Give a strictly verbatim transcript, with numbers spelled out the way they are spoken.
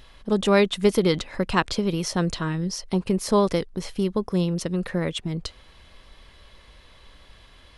Little George visited her captivity sometimes and consoled it with feeble gleams of encouragement.